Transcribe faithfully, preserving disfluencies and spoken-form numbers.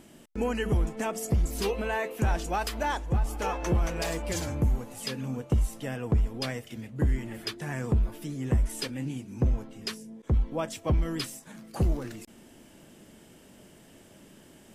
Money run top speed, soap me like flash. What's that? Stop going like you don't notice. You notice, girl, where your wife give me brain every time. I feel like some me need motives. Watch for my wrist, cool.